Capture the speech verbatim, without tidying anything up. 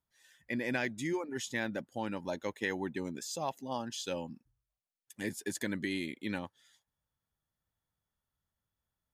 And and I do understand that point of like, okay, we're doing the soft launch, so it's it's going to be, you know,